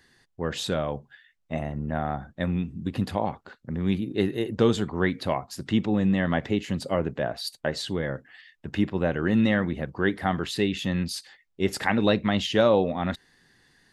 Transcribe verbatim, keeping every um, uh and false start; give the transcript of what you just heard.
or so. And, uh, and we can talk. I mean, we, it, it, those are great talks. The people in there, my patrons are the best. I swear. The people that are in there, we have great conversations. It's kind of like my show on a